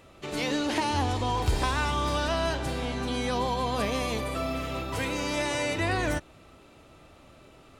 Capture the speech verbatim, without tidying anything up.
You have all power in your hands, Creator.